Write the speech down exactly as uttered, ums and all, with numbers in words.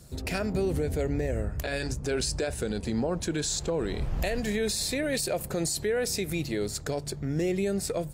Campbell River Mirror. And there's definitely more to this story. Andrew's series of conspiracy videos got millions of